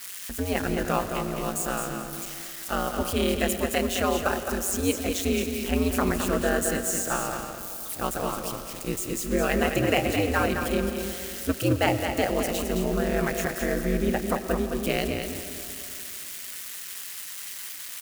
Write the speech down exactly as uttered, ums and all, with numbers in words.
Yeah, underdog and it was uh, uh, okay, there's potential, but to see it actually hanging from my shoulders, it's, uh, I was like, oh, okay, it's, it's real. And I think that actually now it became, looking back, that, that was actually the moment where my track career really like properly began.